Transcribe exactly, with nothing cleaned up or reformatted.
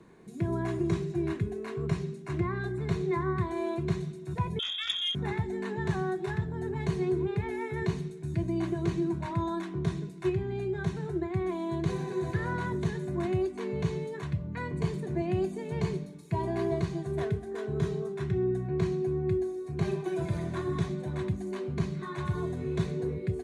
No, I need you now tonight. Let me pleasure of your caressing hands. Let me know you want the feeling of romance. I'm just waiting, anticipating. Gotta let yourself go. I don't see how we